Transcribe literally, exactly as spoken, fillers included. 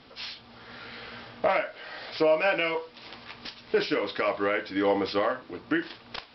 Alright, so on that note, this show is copyright to the Old Miss R with brief